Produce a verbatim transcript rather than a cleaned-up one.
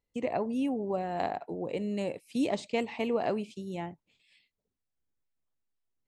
كتير قوي و... وان في اشكال حلوة قوي فيه يعني.